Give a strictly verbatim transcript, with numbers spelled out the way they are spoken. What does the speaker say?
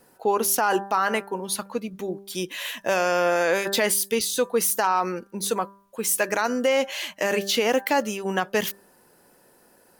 corsa al pane con un sacco di buchi, eh, c'è spesso questa, insomma, questa grande eh, ricerca di una perfezione